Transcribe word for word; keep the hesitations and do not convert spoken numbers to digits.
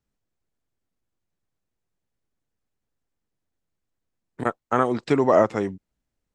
ما- انا قلت له بقى طيب،